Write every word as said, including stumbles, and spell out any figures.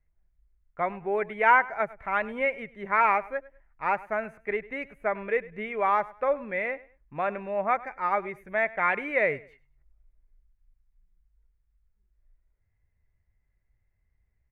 कंबोडियाक स्थानीय इतिहास आ संस्कृतिक समृद्धि वास्तवमे मनमोहक आ विस्मयकारी अछि।